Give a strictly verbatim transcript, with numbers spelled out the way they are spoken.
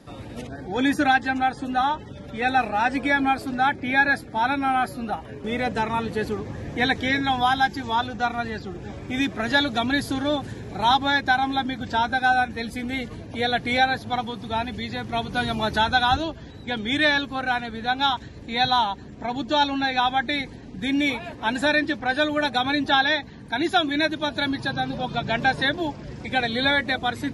Police రాజ్యం నడుస్తుందా, ఇలా రాజకీయం నడుస్తుందా, టీఆర్ఎస్ పాలన నడుస్తుందా? మీరే ధర్నాలు చేసుడు, ఇలా కేంద్రం వాళ్ళు వచ్చి వాళ్ళు ధర్నా చేసుడు. ఇది ప్రజలు గమనిస్తున్నారు. రాబోయే తరంలో మీకు చేత కాదని తెలిసింది. ఇలా టీఆర్ఎస్ ప్రభుత్వం కానీ బీజేపీ ప్రభుత్వం మాకు చేత కాదు, ఇక మీరే వెళ్ళుకోర్రు అనే విధంగా ఇలా ప్రభుత్వాలు ఉన్నాయి. కాబట్టి దీన్ని అనుసరించి ప్రజలు కూడా గమనించాలి. కనీసం వినతి పత్రం ఇచ్చేందుకు ఒక గంట సేపు ఇక్కడ నిలబెట్టే పరిస్థితి